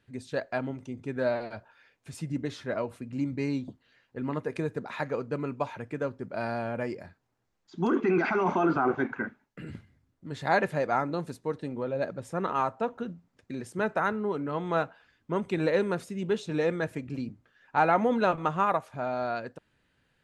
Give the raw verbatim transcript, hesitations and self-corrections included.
نحجز شقة ممكن كده في سيدي بشر او في جليم باي. المناطق كده تبقى حاجة قدام البحر كده وتبقى رايقة. سبورتنج حلوه خالص على فكره. مش عارف هيبقى عندهم في سبورتنج ولا لا، بس انا اعتقد اللي سمعت عنه ان هم ممكن لا اما في سيدي بشر لا اما في جليم. على العموم لما هعرف ه...